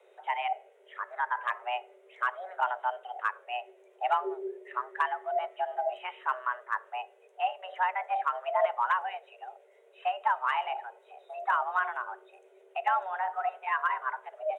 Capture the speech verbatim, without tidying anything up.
জানেন, স্বাধীনতা থাকবে, স্বাধীন গণতন্ত্র থাকবে এবং সংখ্যালঘুদের জন্য বিশেষ সম্মান থাকবে। এই বিষয়টা যে সংবিধানে বলা হয়েছিল সেইটা ভায়োলেট হচ্ছে, সেইটা অবমাননা হচ্ছে, এটাও মনে করিয়ে দেওয়া হয় ভারতের বিদেশ